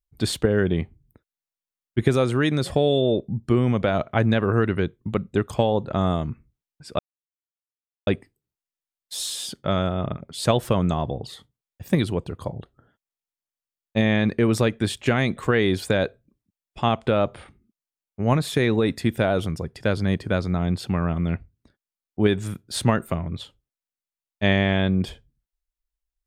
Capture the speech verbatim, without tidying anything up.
disparity. Because I was reading this whole boom about, I'd never heard of it, but they're called um, like uh, cell phone novels, I think is what they're called. And it was like this giant craze that popped up, I want to say late two thousands, like two thousand eight, two thousand nine, somewhere around there, with smartphones. And